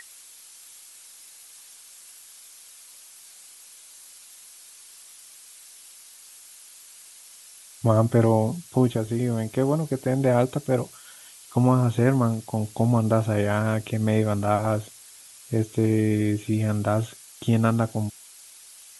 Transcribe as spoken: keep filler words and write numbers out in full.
Man, pero, pucha, sí, man, qué bueno que estén de alta, pero ¿cómo vas a hacer, man? ¿Con cómo andas allá? ¿Qué medio andas? Este, si andas, ¿quién anda con?